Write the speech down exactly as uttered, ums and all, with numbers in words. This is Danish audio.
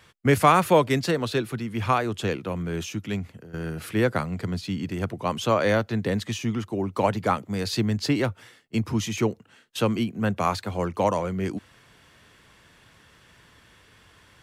Med fare for at gentage mig selv, fordi vi har jo talt om øh, cykling øh, flere gange, kan man sige, i det her program, så er den danske cykelskole godt i gang med at cementere en position, som en, man bare skal holde godt øje med.